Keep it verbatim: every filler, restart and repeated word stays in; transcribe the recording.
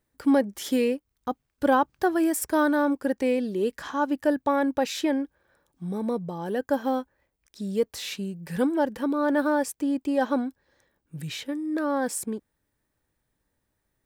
मध्ये अप्राप्तवयस्कानां कृते लेखाविकल्पान् पश्यन् मम बालकः कियत् शीघ्रं वर्धमानः अस्ति इति अहं विषण्णा अस्मि।